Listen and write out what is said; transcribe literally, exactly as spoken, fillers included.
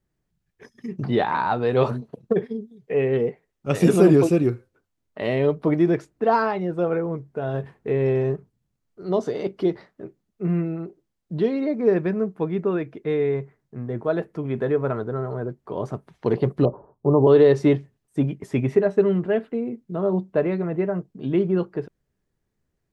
Ya, pero eh, Así, es un, serio, po- serio. eh, un poquitito extraña esa pregunta. Eh, no sé, es que mm, yo diría que depende un poquito de, que- eh, de cuál es tu criterio para meter o no meter cosas. Por ejemplo, uno podría decir, si, qui- si quisiera hacer un refri, no me gustaría que metieran líquidos que